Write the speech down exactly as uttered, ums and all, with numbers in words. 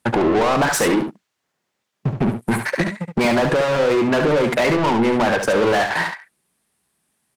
của bác sĩ. Nghe nó có hơi nó có hơi cấy đúng không, nhưng mà thật sự là